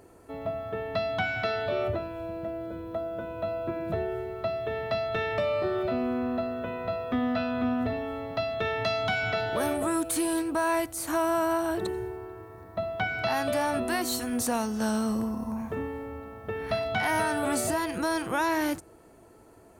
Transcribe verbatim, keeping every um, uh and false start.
When routine bites hard and ambitions are low and resentment rides